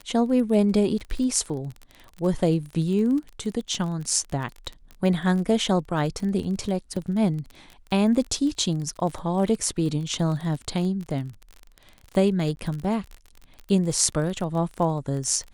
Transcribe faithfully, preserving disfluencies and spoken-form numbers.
shall we render it peaceful, with a view to the chance that, when hunger shall brighten the intellect of men, and the teachings of hard experience shall have tamed them, they may come back, in the spirit of our fathers,